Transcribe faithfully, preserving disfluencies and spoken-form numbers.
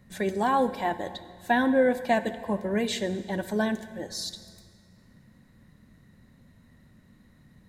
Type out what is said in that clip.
Freelau Cabot, founder of Cabot Corporation and a philanthropist.